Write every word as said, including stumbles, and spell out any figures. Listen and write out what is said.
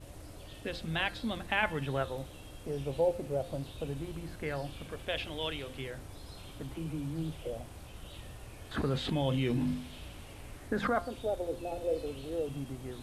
This maximum average level is the voltage reference for the D B scale for professional audio gear, the D B U scale. It's with a small u. This reference level is non-labeled zero D B U.